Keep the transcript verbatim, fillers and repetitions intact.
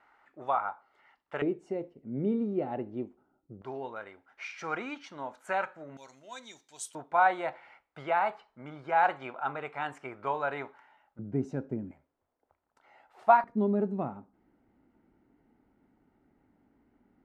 увага, тридцять мільярдів доларів. Щорічно в церкву мормонів поступає п'ять мільярдів американських доларів десятини. Факт номер два.